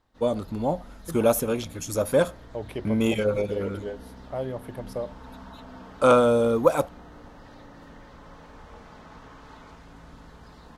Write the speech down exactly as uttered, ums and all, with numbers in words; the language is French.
Ouais, à un autre moment. Parce C'est que bon. là, c'est vrai que j'ai quelque chose à faire. Ok, pas de Mais problème, je te euh, laisse. Allez, on fait comme ça. euh, ouais,